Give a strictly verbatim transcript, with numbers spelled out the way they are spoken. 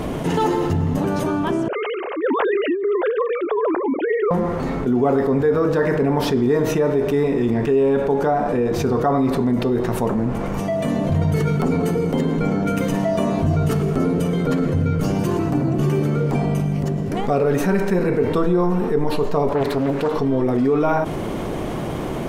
En lugar de con dedos, ya que tenemos evidencia de que en aquella época eh, se tocaban instrumentos de esta forma. Para realizar este repertorio hemos optado por instrumentos como la viola,